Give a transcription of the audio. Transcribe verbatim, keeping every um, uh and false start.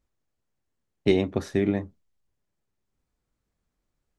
Sí, imposible.